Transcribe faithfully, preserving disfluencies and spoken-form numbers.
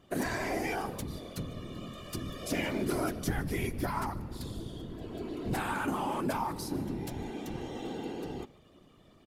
Tim Good Turkey Cox, nine-horned oxen.